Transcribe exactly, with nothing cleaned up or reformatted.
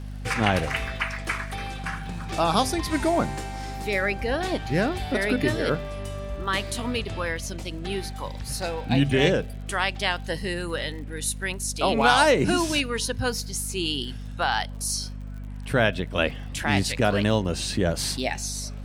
Snyder. Uh, how's things been going? Very good. Yeah, that's Very good, good to hear. Mike told me to wear something musical, so you I did. Dragged, dragged out The Who and Bruce Springsteen. Oh, wow. Nice. Who we were supposed to see, but... Tragically. Tragically. He's got an illness, yes. Yes.